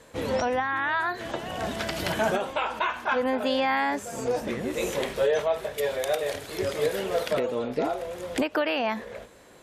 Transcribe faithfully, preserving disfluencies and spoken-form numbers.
Hola. Buenos días. ¿De dónde? De Corea.